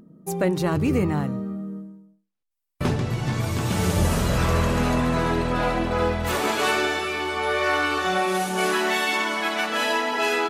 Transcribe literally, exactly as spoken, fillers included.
पंजाबी दे नाल।